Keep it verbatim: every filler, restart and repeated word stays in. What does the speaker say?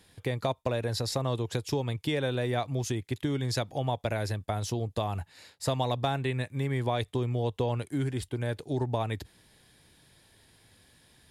kappaleidensa sanoitukset suomen kielelle ja musiikkityylinsä omaperäisempään suuntaan. Samalla bändin nimi vaihtui muotoon Yhdistyneet Urbaanit.